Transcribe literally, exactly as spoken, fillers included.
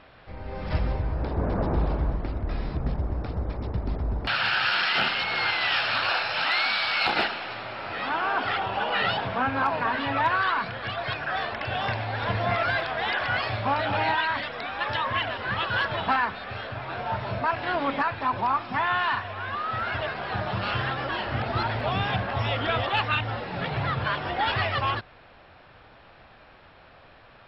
มันเอากันเลยนะคนเนี่ยค่ะมันคือหุ่นทักเจ้าของแท้เยอะมาก